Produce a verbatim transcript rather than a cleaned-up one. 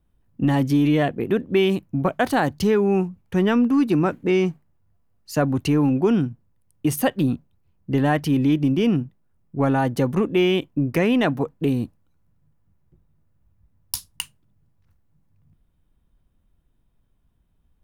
Naajeeriyaaɓe ɗuuɗɓe mbaɗataa teewu to nyamnduuji maɓɓe sabu teewu ngun e saɗi nde laati leydi ndin walaa jaɓruɗe ngayna boɗɗe.